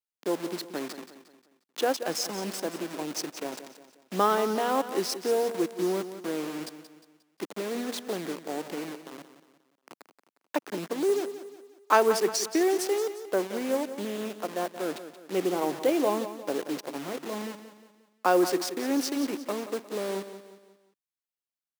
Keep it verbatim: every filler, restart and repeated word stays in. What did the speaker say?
filled with his praises. Just as Psalm seventy-one suggests, my mouth is filled with your praise, declaring your splendor all day long. I couldn't believe it. I was experiencing the real meaning of that verse. Maybe not all day long, but at least all night long. I was experiencing the overflow